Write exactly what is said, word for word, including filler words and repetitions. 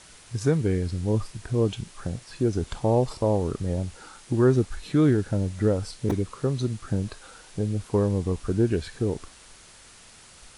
Izembe is a most intelligent prince. He is a tall, stalwart man who wears a peculiar kind of dress made of crimson print in the form of a prodigious kilt.